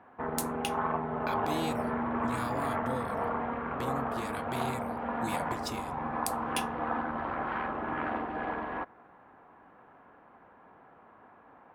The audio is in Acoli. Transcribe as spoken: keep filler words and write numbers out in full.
Abiro nyawa aboro bino pyera abiro wi abicel.